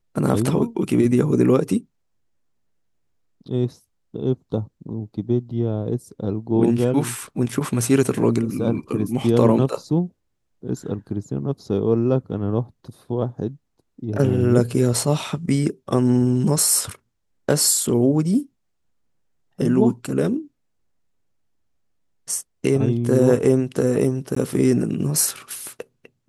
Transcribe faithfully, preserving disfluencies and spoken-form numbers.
انا هفتح ايوه. ويكيبيديا اهو دلوقتي. اس- افتح ويكيبيديا، اسأل جوجل. ونشوف ونشوف مسيرة الراجل اسأل كريستيانو المحترم ده. نفسه. اسأل كريستيانو نفسه يقول لك انا رحت في واحد قال يناير. لك يا صاحبي النصر السعودي. حلو ايوه. الكلام. امتى ايوه. امتى امتى فين النصر؟